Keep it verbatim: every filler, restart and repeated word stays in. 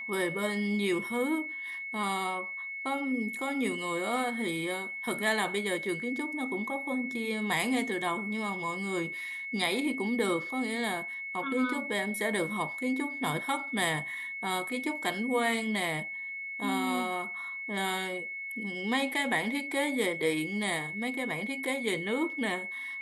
về bên nhiều thứ. Ờ, có có nhiều người á, thì ờ, thật ra là bây giờ trường kiến trúc nó cũng có phân chia mảng ngay từ đầu, nhưng mà mọi người nhảy thì cũng được, có nghĩa là học kiến trúc thì em sẽ được học kiến trúc nội thất nè, ờ, kiến trúc cảnh quan nè, ờ, Ừ. rồi mấy cái bản thiết kế về điện nè, mấy cái bản thiết kế về nước nè,